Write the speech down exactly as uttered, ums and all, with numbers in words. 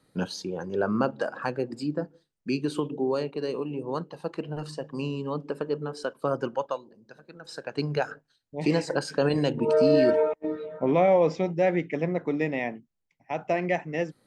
نفسي. يعني لما ابدا حاجه جديده بيجي صوت جوايا كده يقول لي: هو انت فاكر نفسك مين؟ وانت فاكر نفسك فهد البطل؟ انت فاكر نفسك هتنجح؟ في ناس اذكى منك بكتير. والله هو الصوت ده بيكلمنا كلنا يعني، حتى انجح ناس